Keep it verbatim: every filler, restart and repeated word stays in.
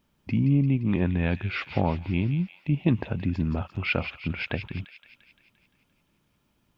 diejenigen energisch vorgehen, die hinter diesen Machenschaften stecken.